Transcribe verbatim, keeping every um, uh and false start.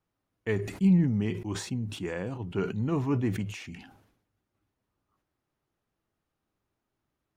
est inhumé au cimetière de Novodevitchi.